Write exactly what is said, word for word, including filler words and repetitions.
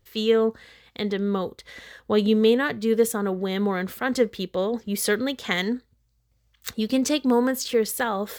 feel, and emote. While you may not do this on a whim or in front of people, you certainly can. You can take moments to yourself